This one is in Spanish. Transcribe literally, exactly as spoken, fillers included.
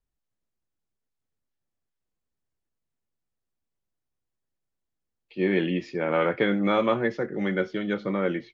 Qué delicia, la verdad que nada más esa combinación ya suena deliciosa.